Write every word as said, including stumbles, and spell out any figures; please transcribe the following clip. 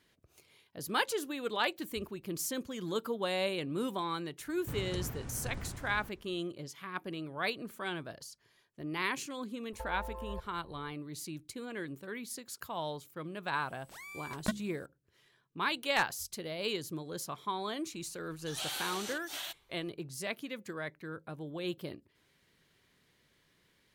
As much as we would like to think we can simply look away and move on, the truth is that sex trafficking is happening right in front of us. The National Human Trafficking Hotline received two hundred thirty-six calls from Nevada last year. My guest today is Melissa Holland. She serves as the founder and executive director of Awaken.